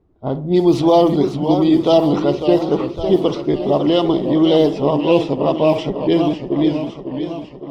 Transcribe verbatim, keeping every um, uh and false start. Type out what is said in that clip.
Одним из важных гуманитарных аспектов кипрской проблемы является вопрос о пропавших без вести лицах.